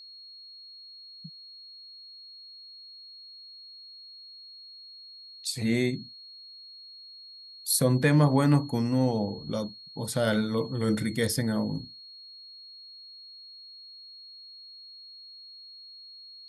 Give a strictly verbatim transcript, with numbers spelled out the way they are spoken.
Sí, son temas buenos que uno, la- o sea, lo, lo enriquecen a uno.